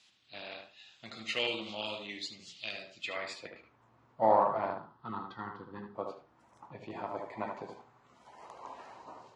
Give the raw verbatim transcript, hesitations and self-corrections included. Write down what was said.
uh, and control them all using uh, the joystick or uh, an alternative input if you have it connected.